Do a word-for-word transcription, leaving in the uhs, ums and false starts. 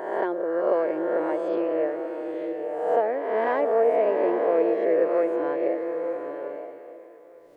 sound recording from my studio. Sir, can I voice anything for you through the voice market?